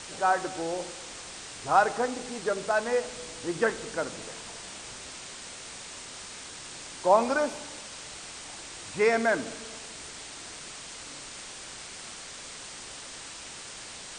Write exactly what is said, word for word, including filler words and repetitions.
Card को झारखंड की जनता ने रिजेक्ट कर दिया। कांग्रेस जेएमएम